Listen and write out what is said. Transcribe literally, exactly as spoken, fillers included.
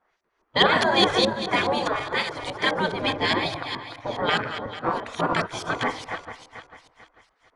L'un des défis termine en tête du tableau des médailles pour l'un ou trois participants.